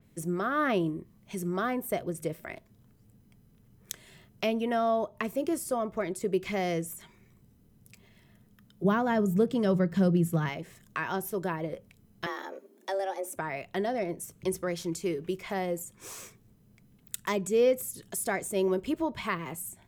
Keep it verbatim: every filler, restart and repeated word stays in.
His mind, his mindset was different. And, you know, I think it's so important too, because while I was looking over Kobe's life, I also got it um, a little inspired, another ins- inspiration too, because I did start seeing when people pass,